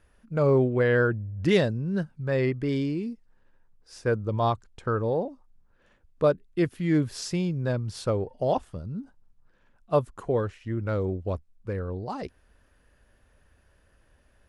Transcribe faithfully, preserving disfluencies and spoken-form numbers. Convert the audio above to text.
"Know where Din may be," said the Mock Turtle, "but if you've seen them so often, of course you know what they're like."